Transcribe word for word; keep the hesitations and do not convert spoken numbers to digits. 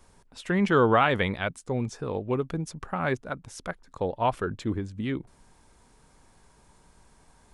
A stranger arriving at Stones Hill would have been surprised at the spectacle offered to his view.